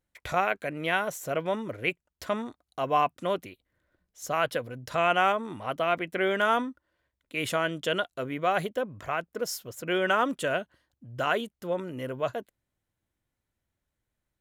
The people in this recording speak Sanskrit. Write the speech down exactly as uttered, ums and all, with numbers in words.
ठा कन्या सर्वं रिक्थम् अवाप्नोति, सा च वृद्धानां मातापितॄणां, केषाञ्चन अविवाहितभ्रातृस्वसॄणां च दायित्वं निर्वहति।